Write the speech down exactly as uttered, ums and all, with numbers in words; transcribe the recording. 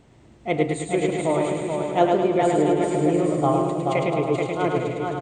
And the description for elderly residents knew about Chattanooga targeting.